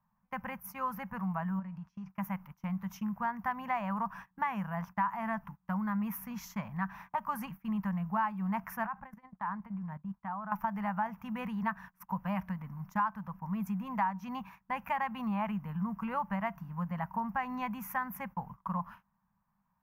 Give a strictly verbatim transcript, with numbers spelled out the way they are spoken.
preziose per un valore di circa settecentocinquantamila euro, ma in realtà era tutta una messa in scena. È così finito nei guai un ex rappresentante di una ditta orafa della Val Tiberina, scoperto e denunciato dopo mesi di indagini dai carabinieri del nucleo operativo della compagnia di Sansepolcro.